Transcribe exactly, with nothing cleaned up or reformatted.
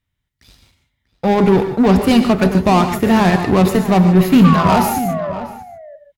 Och då återigen kopplat tillbaka till det här att oavsett var vi befinner oss